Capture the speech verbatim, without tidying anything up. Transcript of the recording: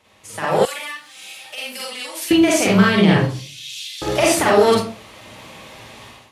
Ahora, en W Fin de Semana, esta voz